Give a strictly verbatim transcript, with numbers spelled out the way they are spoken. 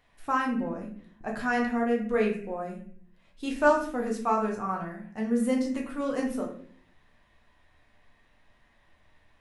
Fine boy, a kind-hearted, brave boy. He felt for his father's honor, and resented the cruel insult